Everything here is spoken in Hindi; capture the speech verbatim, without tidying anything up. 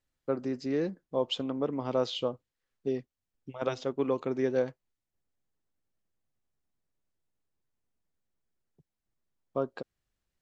कर दीजिए। ऑप्शन नंबर महाराष्ट्र ए। महाराष्ट्र को लॉक कर दिया जाए। पक्का?